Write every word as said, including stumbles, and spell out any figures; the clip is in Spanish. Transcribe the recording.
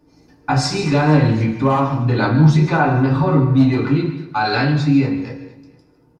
Así gana el Victoire de la música al mejor videoclip al año siguiente.